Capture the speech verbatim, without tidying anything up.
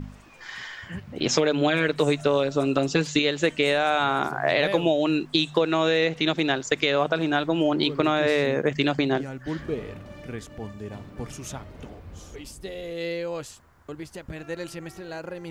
y sobre muertos y todo eso. Entonces sí, él se queda, era como un ícono de Destino Final, se quedó hasta el final como un ícono de Destino Final. Y al volver responderán por sus actos. Viste, os volviste a perder el semestre de la remisión.